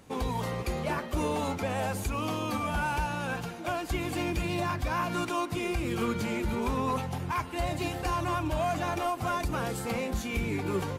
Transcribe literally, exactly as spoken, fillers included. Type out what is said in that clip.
E a culpa é sua. Antes embriagado do que iludido, acreditar no amor já não faz mais sentido.